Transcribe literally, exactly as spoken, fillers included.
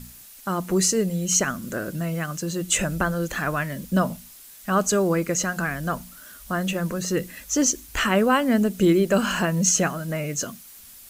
啊、呃，不是你想的那样，就是全班都是台湾人 no， 然后只有我一个香港人 no， 完全不是，是台湾人的比例都很小的那一种。